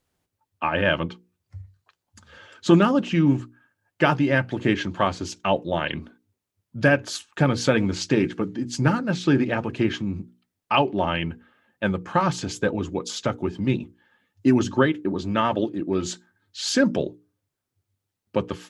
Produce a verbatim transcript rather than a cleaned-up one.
I haven't. So now that you've got the application process outlined, that's kind of setting the stage, but it's not necessarily the application outline and the process that was what stuck with me. It was great. It was novel. It was simple. But the